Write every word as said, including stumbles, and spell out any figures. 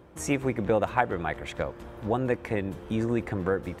See if we could build a hybrid microscope, one that can easily convert between